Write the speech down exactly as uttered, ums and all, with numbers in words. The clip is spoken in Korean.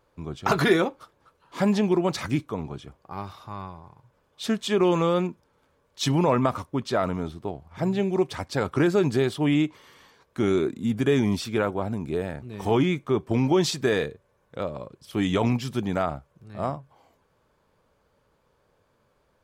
거죠. 아 그래요? 한진그룹은 자기 건 거죠. 아하. 실제로는 지분을 얼마 갖고 있지 않으면서도 한진그룹 자체가 그래서 이제 소위 그 이들의 은식이라고 하는 게 네. 거의 그 봉건 시대 어, 소위 영주들이나 네. 어?